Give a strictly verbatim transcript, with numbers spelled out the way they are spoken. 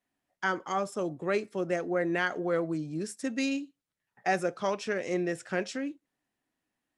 I'm also grateful that we're not where we used to be as a culture in this country.